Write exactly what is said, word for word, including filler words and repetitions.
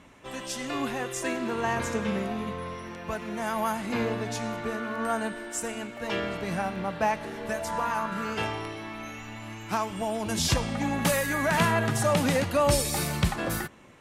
That you had seen the last of me, but now I hear that you've been running, saying things behind my back. That's why I'm here. I wanna show you where you're at, and so here goes.